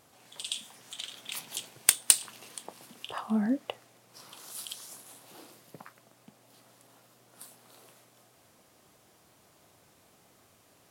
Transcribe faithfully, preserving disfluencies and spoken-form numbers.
part